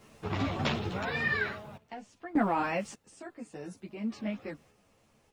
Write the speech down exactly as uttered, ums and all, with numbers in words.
As spring arrives, circuses begin to make their